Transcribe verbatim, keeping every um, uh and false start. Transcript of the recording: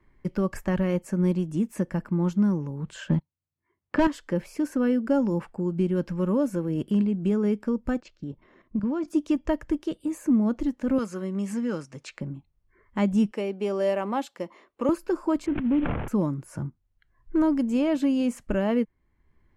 Цветок старается нарядиться как можно лучше. Кашка всю свою головку уберет в розовые или белые колпачки. Гвоздики так-таки и смотрят розовыми звездочками. А дикая белая ромашка просто хочет быть солнцем. Но где же ей справиться